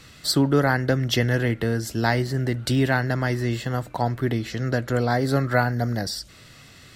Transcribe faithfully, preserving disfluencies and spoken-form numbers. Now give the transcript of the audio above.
Pseudorandom generators lies in the de-randomization of computation that relies on randomness.